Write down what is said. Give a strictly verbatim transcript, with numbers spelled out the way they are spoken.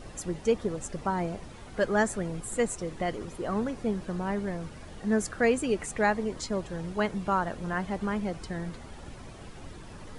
It's ridiculous to buy it, but Leslie insisted that it was the only thing for my room, and those crazy, extravagant children went and bought it when I had my head turned.